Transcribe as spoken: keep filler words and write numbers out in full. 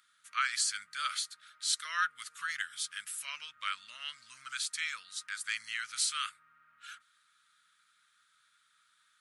Ice and dust, scarred with craters and followed by long luminous tails as they near the sun.